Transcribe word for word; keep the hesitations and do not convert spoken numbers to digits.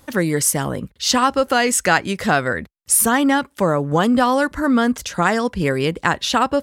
whatever you're selling, Shopify's got you covered. Sign up for a one dollar per month trial period at shopify